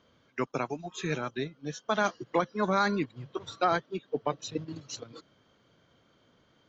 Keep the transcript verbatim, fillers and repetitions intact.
Do pravomoci Rady nespadá uplatňování vnitrostátních opatření členských států.